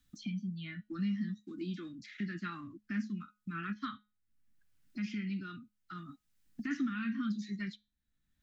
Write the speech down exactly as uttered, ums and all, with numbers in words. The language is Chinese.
前几年国内很火的一种吃的叫甘肃麻麻辣烫，但是那个呃甘肃麻辣烫就是在